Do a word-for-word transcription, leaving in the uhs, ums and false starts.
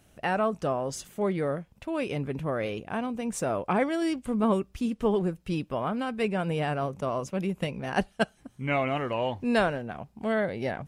adult dolls for your toy inventory. I don't think so. I really promote people with people. I'm not big on the adult dolls. What do you think, Matt? No, not at all. No, no, no. We're, you know,